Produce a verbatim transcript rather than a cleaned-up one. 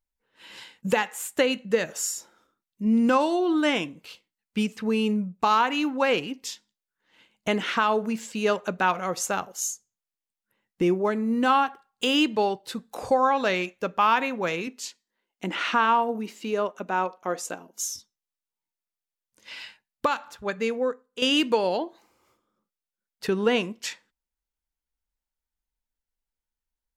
that state this: no link between body weight and how we feel about ourselves. They were not able to correlate the body weight and how we feel about ourselves. But what they were able to link